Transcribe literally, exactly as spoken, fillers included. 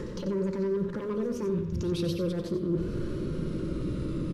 Tak mam zakażenie koronawirusem, w tym sześciu urzędników.